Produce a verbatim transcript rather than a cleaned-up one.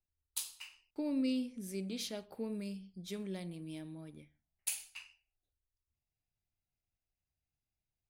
Kumi zidisha kumi jumla ni mia moja.